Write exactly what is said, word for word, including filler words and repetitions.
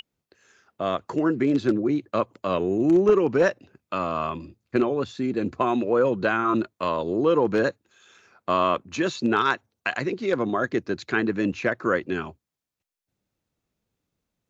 Uh, corn, beans, and wheat up a little bit. Um, canola seed and palm oil down a little bit. Uh, just not, I think you have a market that's kind of in check right now.